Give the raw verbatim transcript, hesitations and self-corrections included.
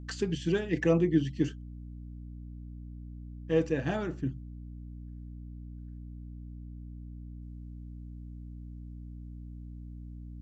kısa bir süre ekranda gözükür. Evet, her film.